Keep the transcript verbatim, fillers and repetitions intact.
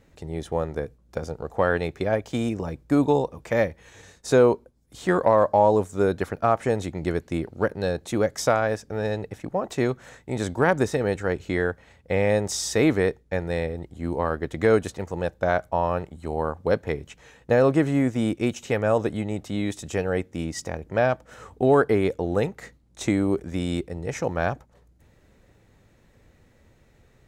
You can use one that doesn't require an A P I key like Google. Okay, so here are all of the different options. You can give it the Retina two X size, and then if you want to, you can just grab this image right here and save it, and then you are good to go. Just implement that on your web page. Now it'll give you the H T M L that you need to use to generate the static map, or a link to the initial map.